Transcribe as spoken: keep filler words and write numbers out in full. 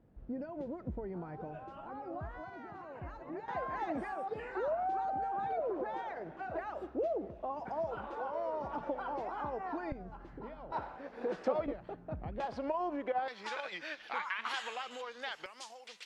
You know, we're rooting for you, Michael. Oh, wow. Let us know how to prepare. Hey, go. Let us know how you prepared. Go. Woo. Oh, oh, oh, oh, oh, oh, please. Yo, I told you, I got some moves, you guys. You know, I, I have a lot more than that, but I'm going to hold them.